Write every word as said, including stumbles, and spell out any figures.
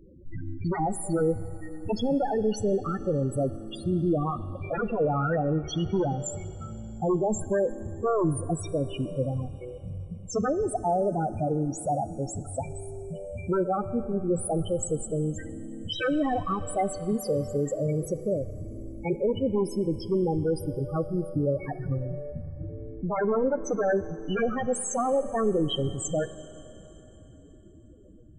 Yes, we're, we tend to understand acronyms like P D R, F A R, and G P S, and Guestport is a spreadsheet for that. Sabrina is all about getting you set up for success. We'll walk you through the essential systems, show you how to access resources and support, and introduce you to team members who can help you feel at home. By the end of today, you'll have a solid foundation to start